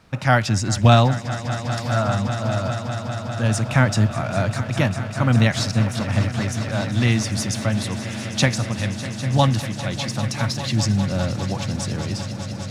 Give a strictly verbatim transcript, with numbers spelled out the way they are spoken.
characters as well. Um, uh, there's a character, uh, again, I can't remember the actress's name off the top of my head, who plays uh, Liz, who's his friend, sort of checks up on him. Wonderfully played, she's fantastic. She was in uh, the Watchmen series.